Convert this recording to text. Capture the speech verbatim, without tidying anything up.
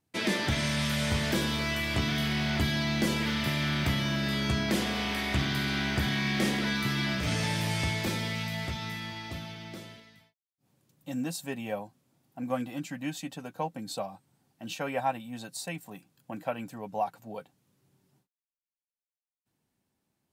In this video, I'm going to introduce you to the coping saw and show you how to use it safely when cutting through a block of wood.